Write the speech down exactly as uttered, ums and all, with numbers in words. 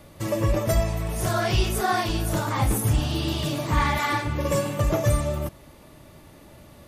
تویی تویی تو هستی هرم.